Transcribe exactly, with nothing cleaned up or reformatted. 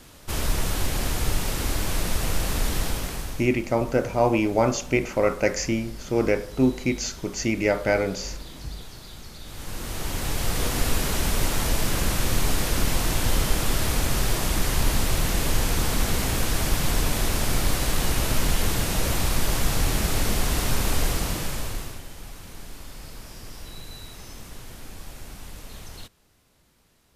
He recounted how he once paid for a taxi so that two kids could see their parents.